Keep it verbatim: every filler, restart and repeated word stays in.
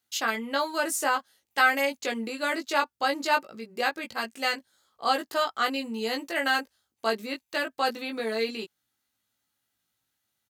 शाण्णव वर्सा ताणें चंडीगढच्या पंजाब विद्यापीठांतल्यान अर्थ आनी नियंत्रणांत पदव्युत्तर पदवी मेळयली.